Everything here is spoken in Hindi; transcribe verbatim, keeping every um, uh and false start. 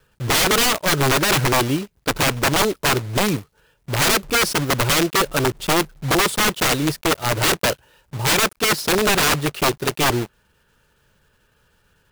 दादरा और नगर हवेली तथा दमन और दीव भारत के संविधान के अनुच्छेद दो सौ चालीस के आधार पर भारत के संघ राज्य क्षेत्र के रूप